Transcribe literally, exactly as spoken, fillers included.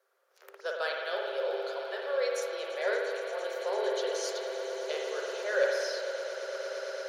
The binomial commemorates the American ornithologist Edward Harris.